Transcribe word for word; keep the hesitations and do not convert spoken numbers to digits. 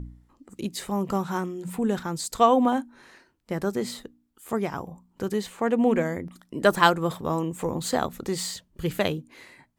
of iets van kan gaan voelen, gaan stromen. Ja, dat is voor jou. Dat is voor de moeder. Dat houden we gewoon voor onszelf. Het is privé.